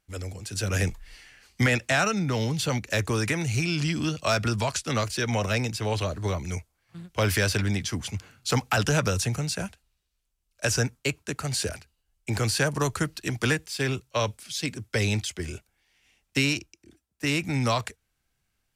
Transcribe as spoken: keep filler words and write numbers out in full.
være nogen grund til at tage dig hen. Men er der nogen, som er gået igennem hele livet, og er blevet voksne nok til at måtte ringe ind til vores radioprogram nu, mm-hmm. på halvfjerds elleve ni tusind, som aldrig har været til en koncert? Altså en ægte koncert. En koncert, hvor du har købt en billet til at se et band spille. Det, det er ikke nok